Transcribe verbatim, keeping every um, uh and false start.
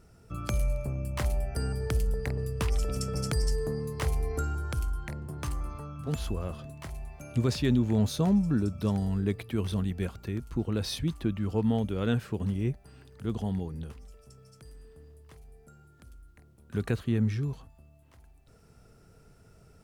Bonsoir. Nous voici à nouveau ensemble dans Lectures en Liberté pour la suite du roman de Alain Fournier, Le Grand Maune. Le quatrième jour.